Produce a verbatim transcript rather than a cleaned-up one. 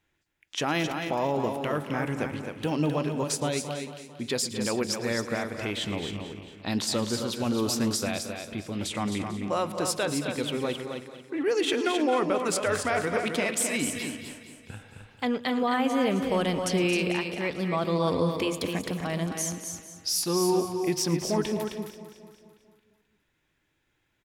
giant, giant ball of dark matter that we don't know what it looks like. We just know it's there gravitationally. And so this is one of those things that people in astronomy love to study because we're like, we really should know more about this dark matter that we can't see. And, and why is it important to accurately model all of these different components? So it's important